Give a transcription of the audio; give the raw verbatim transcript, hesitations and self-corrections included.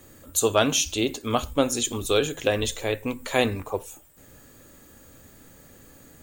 zur Wand steht, macht man sich um solche Kleinigkeiten keinen Kopf.